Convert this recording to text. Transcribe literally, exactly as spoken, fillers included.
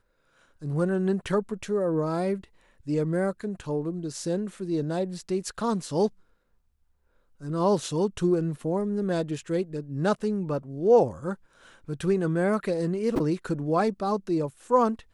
And when an interpreter arrived, the American told him to send for the United States consul, and also to inform the magistrate that nothing but war between America and Italy could wipe out the affront